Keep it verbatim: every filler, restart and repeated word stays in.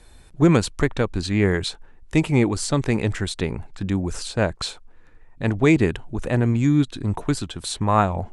Wemyss pricked up his ears, thinking it was something interesting to do with sex, and waited with an amused, inquisitive smile.